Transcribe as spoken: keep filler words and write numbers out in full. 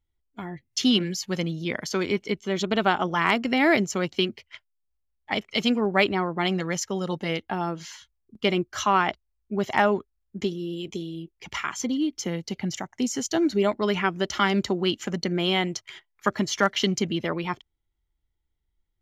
our teams within a year. So it, it's there's a bit of a, a lag there. And so I think I, I think we're right now we're running the risk a little bit of getting caught without the the capacity to to construct these systems. We don't really have the time to wait for the demand for construction to be there. We have to